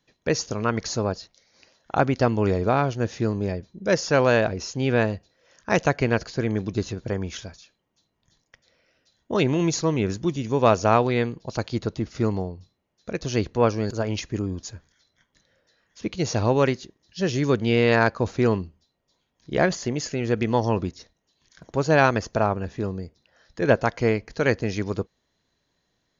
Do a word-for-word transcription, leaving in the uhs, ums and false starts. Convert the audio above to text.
pestro namixovať, aby tam boli aj vážne filmy, aj veselé, aj snivé, aj také, nad ktorými budete premýšľať. Mojím úmyslom je vzbudiť vo vás záujem o takýto typ filmov, pretože ich považujem za inšpirujúce. Zvykne sa hovoriť, že život nie je ako film. Ja si myslím, že by mohol byť, ak pozeráme správne filmy, teda také, ktoré ten život